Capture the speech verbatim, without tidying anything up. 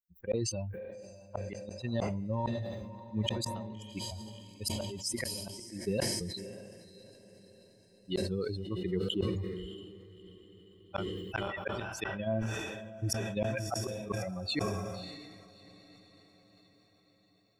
empresa, también le enseñan a uno mucho estadística, estadística y análisis de datos. Y eso, eso es lo que yo quiero. También les enseñan, enseñan algo de programación.